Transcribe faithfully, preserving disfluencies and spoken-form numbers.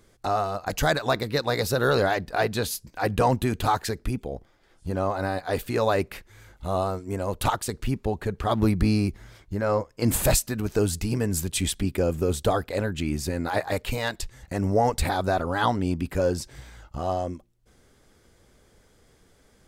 uh, I try to, like I get, like I said earlier, I, I just, I don't do toxic people, you know, and I, I feel like, uh, you know, toxic people could probably be, you know, infested with those demons that you speak of, those dark energies. And I, I can't and won't have that around me because, um,